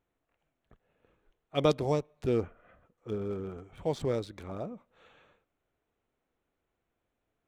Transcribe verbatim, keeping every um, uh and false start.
À ma droite, euh, Françoise Grard.